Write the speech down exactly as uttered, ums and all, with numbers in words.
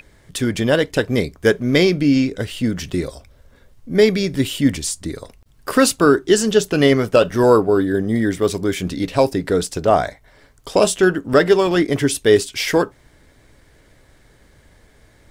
to a genetic technique that may be a huge deal. Maybe the hugest deal. CRISPR isn't just the name of that drawer where your New Year's resolution to eat healthy goes to die. Clustered, regularly interspaced, short